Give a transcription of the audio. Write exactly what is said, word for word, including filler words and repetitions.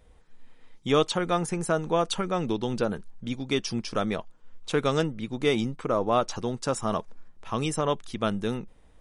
이어 철강 생산과 철강 노동자는 미국에 중출하며 철강은 미국의 인프라와 자동차 산업, 방위산업 기반 등